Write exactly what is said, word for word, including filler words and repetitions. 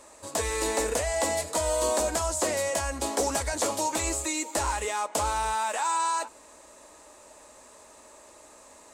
Te reconocerán una canción publicitaria para